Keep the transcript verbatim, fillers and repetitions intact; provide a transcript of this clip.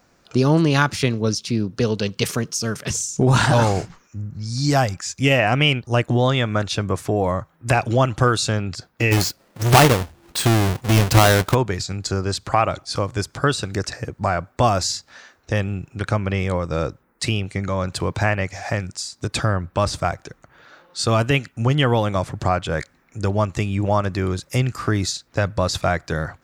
The only option was to build a different service. Wow. Oh, yikes. Yeah, I mean, like William mentioned before, that one person is vital to the entire code base and to this product. So if this person gets hit by a bus, then the company or the team can go into a panic, hence the term bus factor. So I think when you're rolling off a project, the one thing you want to do is increase that bus factor